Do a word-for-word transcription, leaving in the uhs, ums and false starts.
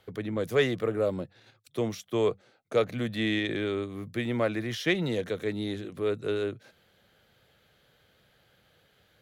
я понимаю, твоей программы в том, что как люди э, принимали решения, как они... Э,